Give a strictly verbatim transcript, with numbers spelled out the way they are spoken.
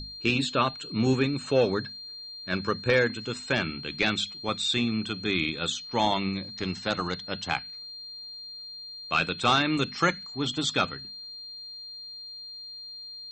He stopped moving forward and prepared to defend against what seemed to be a strong Confederate attack. By the time the trick was discovered,